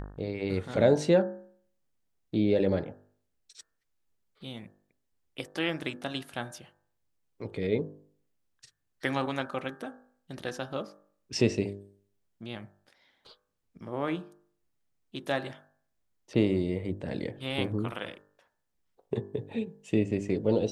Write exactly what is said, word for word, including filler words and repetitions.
eh, Ajá. Francia y Alemania. Bien. Estoy entre Italia y Francia. Ok. ¿Tengo alguna correcta entre esas dos? Sí, sí. Bien. Me voy. Italia. Sí, es Italia. Bien, Ujú. correcto. Sí, sí, sí. Bueno,